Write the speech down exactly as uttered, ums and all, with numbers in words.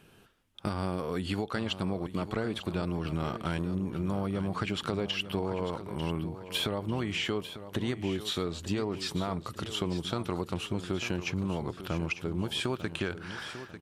Его, конечно, могут направить куда нужно, но я вам хочу сказать, что все равно еще требуется сделать нам, как коррекционному центру, в этом смысле очень-очень много, потому что мы все-таки